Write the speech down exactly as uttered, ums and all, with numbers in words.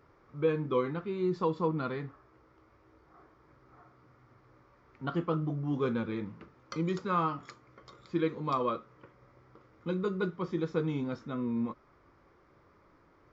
vendor, nakisawsaw na rin. Nakipagbugbugan na rin. Imbis na sila yung umawat, nagdagdag pa sila sa ningas ng